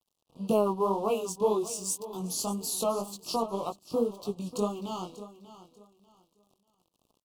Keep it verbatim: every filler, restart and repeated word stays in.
There were raised voices, and some sort of trouble appeared to be going on.